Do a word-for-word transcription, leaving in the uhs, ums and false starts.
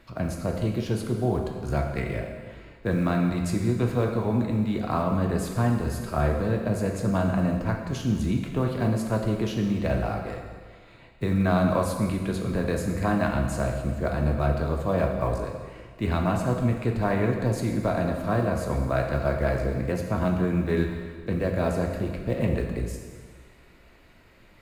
Ein strategisches Gebot, sagte er. Wenn man die Zivilbevölkerung in die Arme des Feindes treibe, ersetze man einen taktischen Sieg durch eine strategische Niederlage. Im Nahen Osten gibt es unterdessen keine Anzeichen für eine weitere Feuerpause. Die Hamas hat mitgeteilt, dass sie über eine Freilassung weiterer Geiseln erst verhandeln will, wenn der Gaza-Krieg beendet ist.